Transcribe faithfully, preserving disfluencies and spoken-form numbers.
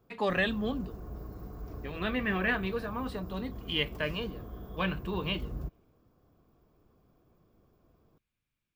recorrer el mundo. Uno de mis mejores amigos se llama José Antonio y está en ella. Bueno, estuvo en ella.